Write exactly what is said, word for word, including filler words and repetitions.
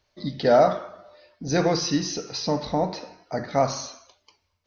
Icare, zéro six, cent trente à Grasse